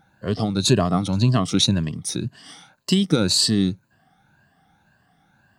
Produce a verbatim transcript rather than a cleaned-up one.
儿童的治疗当中经常出现的名词。第一个是